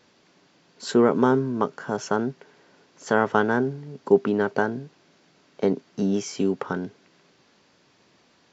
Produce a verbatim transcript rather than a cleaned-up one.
Suratman Markasan Saravanan Gopinathan and Yee Siew Pun